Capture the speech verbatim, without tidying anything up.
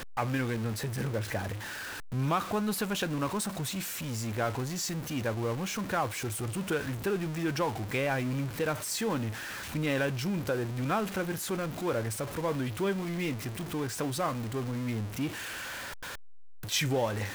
a meno che non sei zero calcare. Ma quando stai facendo una cosa così fisica, così sentita come la motion capture, soprattutto all'interno di un videogioco che hai un'interazione, quindi hai l'aggiunta di un'altra persona ancora che sta provando i tuoi movimenti e tutto che sta usando i tuoi movimenti, ci vuole